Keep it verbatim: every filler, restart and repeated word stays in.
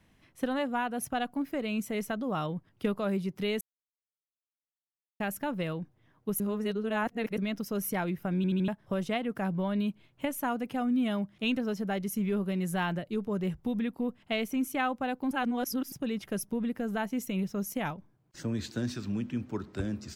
serão levadas para a Conferência Estadual, que ocorre de três a Cascavel. O supervisor do Desenvolvimento Social e Família, Rogério Carboni, ressalta que a união entre a sociedade civil organizada e o poder público é essencial para a construção das políticas públicas da assistência social. São instâncias muito importantes